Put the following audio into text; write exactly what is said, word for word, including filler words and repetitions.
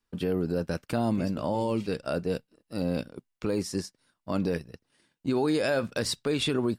Jerry dot com and all the other uh, places on the internet. We have a special request.